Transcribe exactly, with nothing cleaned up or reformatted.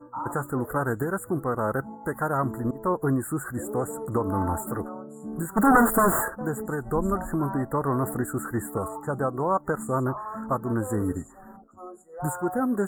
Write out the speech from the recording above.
această lucrare de răscumpărare pe care am împlinit-o în Iisus Hristos, Domnul nostru. Discutăm astăzi despre Domnul și Mântuitorul nostru Iisus Hristos, cea de-a doua persoană a Dumnezeirii. Discutăm